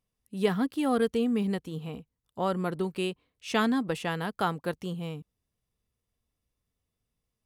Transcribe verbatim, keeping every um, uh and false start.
یہاں کی عورتیں محنتی ہیں اور مردوں کے شانہ بشانہ کام کرتی ہیں ۔